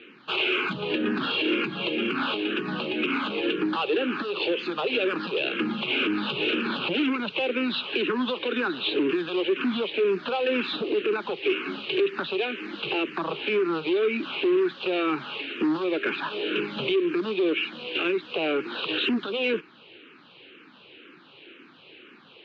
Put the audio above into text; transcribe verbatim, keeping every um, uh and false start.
Adelante, José María García. Muy buenas tardes y saludos cordiales desde los estudios centrales de la COPE. Esta será, a partir de hoy, nuestra nueva casa. Bienvenidos a esta sintonía